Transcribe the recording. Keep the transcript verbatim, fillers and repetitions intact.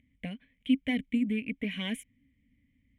ਕਿ ਧਰਤੀ ਦੇ ਇਤਿਹਾਸ